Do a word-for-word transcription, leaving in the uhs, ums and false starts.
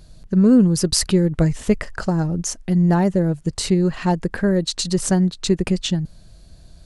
The moon was obscured by thick clouds, and neither of the two had the courage to descend to the kitchen.